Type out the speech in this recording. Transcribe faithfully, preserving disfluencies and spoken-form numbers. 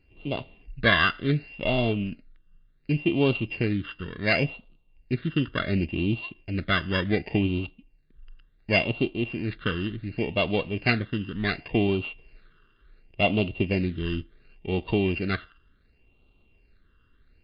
Well, that, if, um, if it was a true story, right, if, if you think about energies, and about, right, what causes, right, if it, if it was true, if you thought about what the kind of things that might cause, like, negative energy, or cause enough,